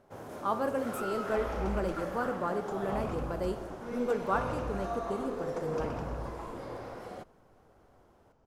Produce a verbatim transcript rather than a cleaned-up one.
அவர்களின் செயல்கள் உங்களை எவ்வாறு பாதித்துள்ளன என்பதை உங்கள் வாழ்க்கை துணைக்கு தெரியப்படுத்துங்கள்.